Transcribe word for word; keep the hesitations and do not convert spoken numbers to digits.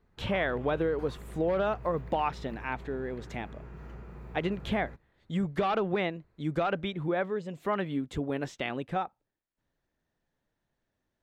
care whether it was Florida or Boston after it was Tampa. I didn't care. You got to win. You got to beat whoever is in front of you to win a Stanley Cup.